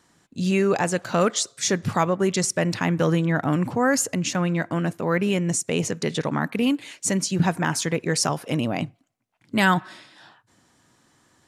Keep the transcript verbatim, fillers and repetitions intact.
you as a coach should probably just spend time building your own course and showing your own authority in the space of digital marketing, since you have mastered it yourself anyway. Now,